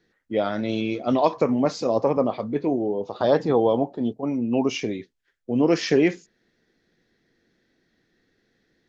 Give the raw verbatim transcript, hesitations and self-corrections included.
يعني انا اكتر ممثل اعتقد انا حبيته في حياتي هو ممكن يكون نور الشريف. ونور الشريف